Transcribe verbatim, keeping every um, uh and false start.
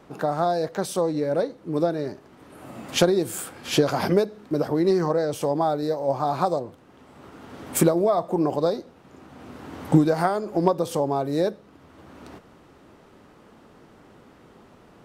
kaha ee ka soo yeeray mudane Shariif Sheekh Axmed madaxweynihii hore ee Soomaaliya oo ha hadal filan waa ku noqday guud ahaan ummadda Soomaaliyeed